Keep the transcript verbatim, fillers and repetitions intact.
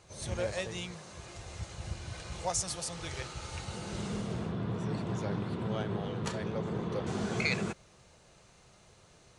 Sur le Heading trois cent soixante degrés. Also ich muss eigentlich nur einmal reinlaufen und dann... Okay.